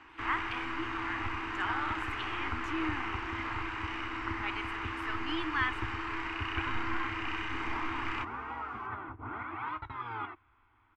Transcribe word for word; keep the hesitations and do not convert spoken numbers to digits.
And we are Dolls in June. I did something so mean last week.